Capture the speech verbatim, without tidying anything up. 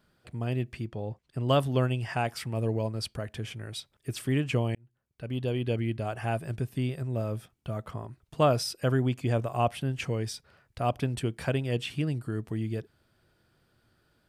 minded people and love learning hacks from other wellness practitioners. It's free to join. w w w dot have empathy and love dot com. Plus, every week you have the option and choice to opt into a cutting-edge healing group where you get